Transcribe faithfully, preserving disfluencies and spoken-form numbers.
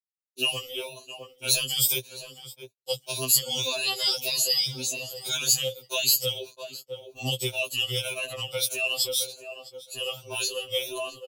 Se on jo pesätysti, tottahan se voi olla edeltää se ihmisen. Kyllä se taistelu, motivaatio viedään aika nopeasti alas, jos siellä naisella ja miehillä on